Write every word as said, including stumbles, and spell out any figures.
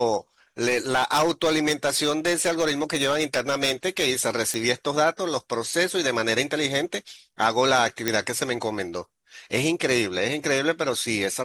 le, la autoalimentación de ese algoritmo que llevan internamente, que dice, recibí estos datos, los proceso y de manera inteligente hago la actividad que se me encomendó. Es increíble, es increíble, pero sí, esa